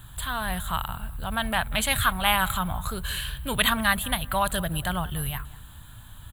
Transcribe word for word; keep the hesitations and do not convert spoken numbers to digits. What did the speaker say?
ใช่ค่ะแล้วมันแบบไม่ใช่ครั้งแรกอะค่ะหมอคือหนูไปทำงานที่ไหนก็เจอแบบนี้ตลอดเลยอะ